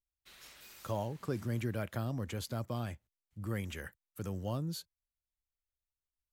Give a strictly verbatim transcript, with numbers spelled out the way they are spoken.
Call, click Grainger dot com, or just stop by. Grainger, for the ones